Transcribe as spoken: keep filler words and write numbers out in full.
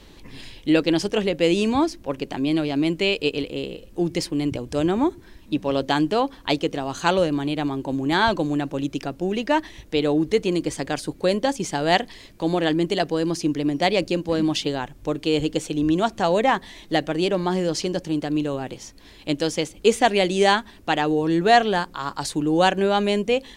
Lo que nosotros le pedimos, porque también obviamente el, el U T E es un ente autónomo y por lo tanto hay que trabajarlo de manera mancomunada como una política pública, pero U T E tiene que sacar sus cuentas y saber cómo realmente la podemos implementar y a quién podemos llegar, porque desde que se eliminó hasta ahora la perdieron más de doscientos treinta mil hogares. Entonces esa realidad, para volverla a, a su lugar nuevamente,